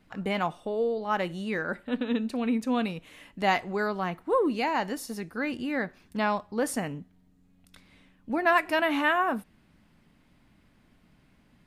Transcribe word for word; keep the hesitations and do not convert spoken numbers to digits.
been a whole lot of year in twenty twenty that we're like, woo, yeah, this is a great year. Now, listen, we're not going to have